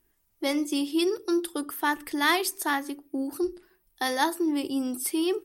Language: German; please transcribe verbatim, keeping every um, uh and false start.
Wenn Sie Hin- und Rückfahrt gleichzeitig buchen, erlassen wir Ihnen zehn